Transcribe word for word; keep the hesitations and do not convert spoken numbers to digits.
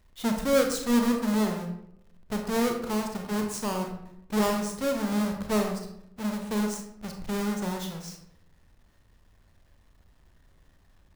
She threw it straight over Mary, but though it caused a great sob, the eyes still remained closed, and the face as pale as ashes.